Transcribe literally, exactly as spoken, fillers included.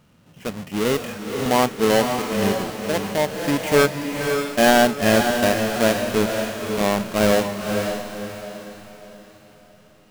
seventy-eight month will also enable the photo feature, and as expected, um, I also